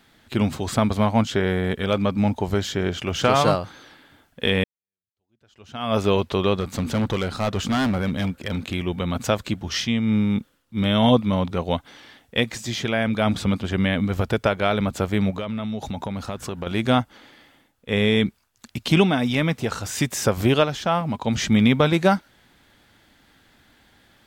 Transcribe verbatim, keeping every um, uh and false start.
כאילו מפורסם בזמן האחרון שאלעד מדמון כובש שלושה. שלושה. שלושה הזה אותו, לא יודע, צמצם אותו לאחד או שניים, הם, הם, הם כאילו במצב כיבושים מאוד מאוד גרוע. אקס ג'י שלהם גם, זאת אומרת, שמבטא את ההגעה למצבים, הוא גם נמוך, מקום אחד עשר בליגה. אה, היא כאילו מאיימת יחסית סביר על השאר, מקום שמיני בליגה.